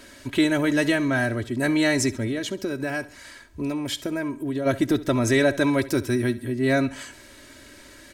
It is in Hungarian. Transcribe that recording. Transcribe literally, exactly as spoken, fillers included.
kéne, hogy legyen már, vagy hogy nem hiányzik, meg ilyesmit, tudod, de hát mondom, most nem úgy alakítottam az életem, vagy tudod, hogy, hogy, hogy ilyen